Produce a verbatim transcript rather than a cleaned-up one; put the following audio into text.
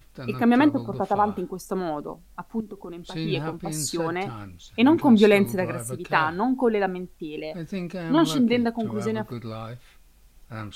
Il cambiamento è portato avanti in questo modo, appunto con empatia e compassione, e non con violenza ed aggressività, non con le lamentele, non scendendo a conclusioni